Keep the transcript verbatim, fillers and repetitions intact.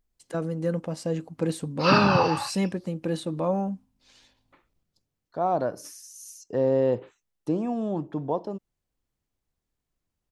Se tá vendendo passagem com preço bom ou sempre tem preço bom? Cara, s- é, tem um. Tu bota